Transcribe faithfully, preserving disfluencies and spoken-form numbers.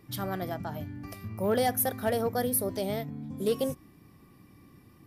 अच्छा माना जाता है। घोड़े अक्सर खड़े होकर ही सोते हैं, लेकिन